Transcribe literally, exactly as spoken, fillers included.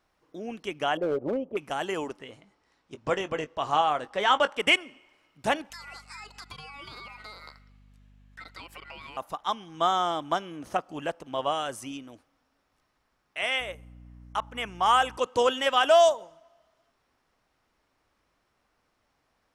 ऊन के गाले, रूई के गाले उड़ते हैं, ये बड़े बड़े पहाड़ कयामत के दिन धन। फअम्मा मन सकुलत मवाजीनु, ए अपने माल को तोलने वालों,